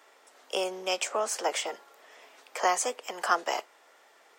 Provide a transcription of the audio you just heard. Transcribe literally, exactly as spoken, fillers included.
in natural selection, classic and combat.